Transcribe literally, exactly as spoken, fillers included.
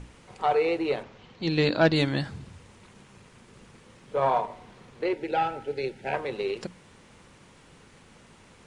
или ареме.